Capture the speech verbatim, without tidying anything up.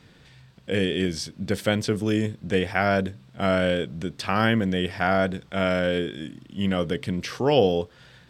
is defensively. They had uh, the time and they had, uh, you know, the control